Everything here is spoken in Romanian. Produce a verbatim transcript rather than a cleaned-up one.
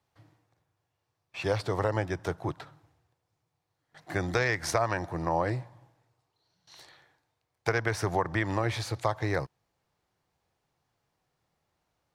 Și este o vreme de tăcut. Când dă examen cu noi, trebuie să vorbim noi și să facă El.